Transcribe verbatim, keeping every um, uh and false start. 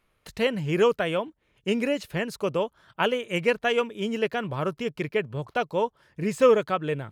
ᱴᱷᱮᱱ ᱦᱤᱨᱟᱹᱣ ᱛᱟᱭᱚᱢ ᱤᱝᱨᱮᱡ ᱯᱷᱮᱱᱥ ᱠᱚᱫᱚ ᱟᱞᱮ ᱮᱜᱮᱨ ᱛᱟᱭᱚᱢ ᱤᱧ ᱞᱮᱠᱟᱱ ᱵᱷᱟᱨᱚᱛᱤᱭᱚ ᱠᱨᱤᱠᱮᱴ ᱵᱷᱚᱠᱛᱟ ᱠᱚ ᱨᱤᱥᱟᱹᱣ ᱨᱟᱠᱟᱵ ᱞᱮᱱᱟ ᱾